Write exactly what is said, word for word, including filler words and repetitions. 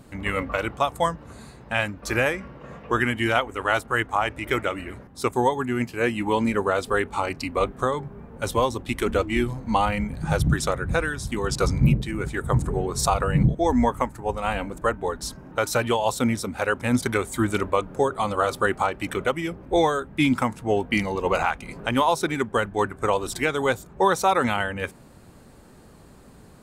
a new embedded platform. And today, we're going to do that with the Raspberry Pi Pico W. So for what we're doing today, you will need a Raspberry Pi debug probe, as well as a Pico W. Mine has pre-soldered headers. Yours doesn't need to if you're comfortable with soldering or more comfortable than I am with breadboards. That said, you'll also need some header pins to go through the debug port on the Raspberry Pi Pico W, or being comfortable with being a little bit hacky. And you'll also need a breadboard to put all this together with, or a soldering iron if